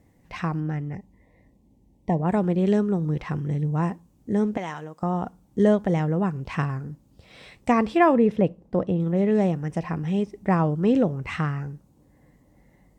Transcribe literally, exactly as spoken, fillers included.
ทำมันอะแต่ว่าเราไม่ได้เริ่มลงมือทำเลยหรือว่าเริ่มไปแล้วแล้วก็เลิกไปแล้วระหว่างทางการที่เรารีเฟล็กตัวเองเรื่อยๆมันจะทำให้เราไม่หลงทาง